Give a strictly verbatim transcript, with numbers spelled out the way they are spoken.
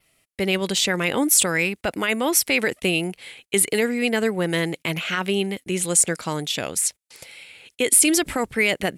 been able to share my own story, but my most favorite thing is interviewing other women and having these listener call-in shows. It seems appropriate that